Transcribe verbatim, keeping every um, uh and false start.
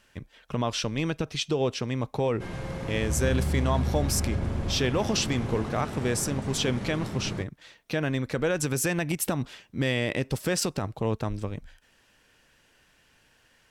כלומר, שומעים את התשדורות, שומעים הכל. זה לפי נועם חומסקי, שלא חושבים כל כך, ו-עשרים אחוז שהם כן חושבים. כן, אני מקבל את זה, וזה נגיד סתם תופס אותם, כל אותם דברים.